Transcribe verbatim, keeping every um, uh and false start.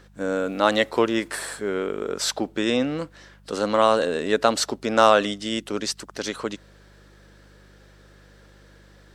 na několik skupin. To znamená, je tam skupina lidí, turistů, kteří chodí